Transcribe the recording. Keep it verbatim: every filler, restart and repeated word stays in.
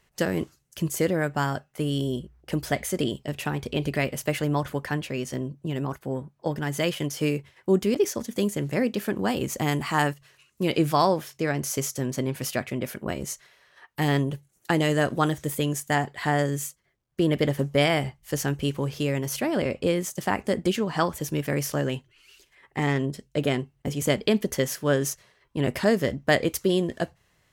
don't consider about the complexity of trying to integrate, especially multiple countries and, you know, multiple organizations who will do these sorts of things in very different ways and have, you know, evolved their own systems and infrastructure in different ways. And I know that one of the things that has been a bit of a bear for some people here in Australia is the fact that digital health has moved very slowly. And again, as you said, impetus was, you know, COVID, but it's been a